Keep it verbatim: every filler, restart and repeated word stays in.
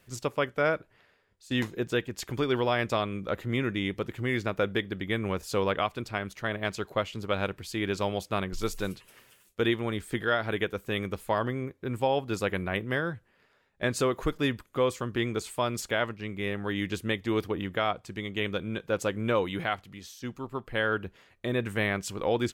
and stuff like that. So you've, it's like it's completely reliant on a community, but the community is not that big to begin with. So like oftentimes trying to answer questions about how to proceed is almost non-existent. But even when you figure out how to get the thing, the farming involved is like a nightmare. And so it quickly goes from being this fun scavenging game where you just make do with what you got to being a game that that's like, no, you have to be super prepared in advance with all these